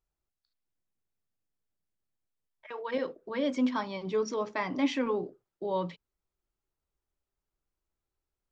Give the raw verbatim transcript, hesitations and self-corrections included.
哎，我也我也经常研究做饭，但是我